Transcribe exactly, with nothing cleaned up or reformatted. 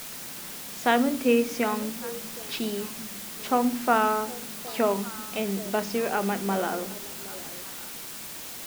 Simon Tay Seong Chee, Chong Fah Cheong, and Bashir Ahmad Mallal.